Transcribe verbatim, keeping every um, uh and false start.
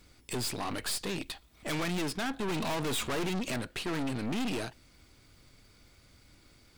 Islamic State. And when he is not doing all this writing and appearing in the media,